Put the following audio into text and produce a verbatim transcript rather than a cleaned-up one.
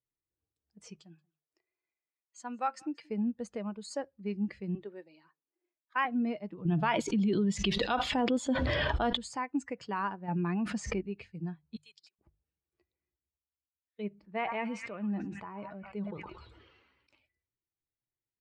Artiklen. Som voksen kvinde bestemmer du selv, hvilken kvinde du vil være. Regn med, at du undervejs i livet vil skifte opfattelse, og at du sagtens skal klare at være mange forskellige kvinder i dit liv. Rit, hvad er historien mellem dig og det råd?